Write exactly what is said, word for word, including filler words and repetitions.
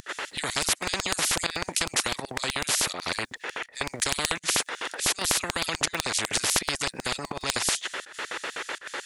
Your husband and your friend can travel by your side, and guards shall surround your leisure to see that none molest